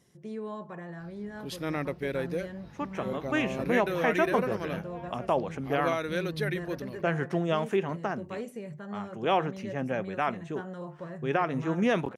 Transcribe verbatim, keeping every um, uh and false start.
కృష్ణ నాట పేరు అయితే 说整个为什么要派这么多人啊到我身边呢？但是中央非常淡定啊，主要是体现在伟大领袖，伟大领袖面不改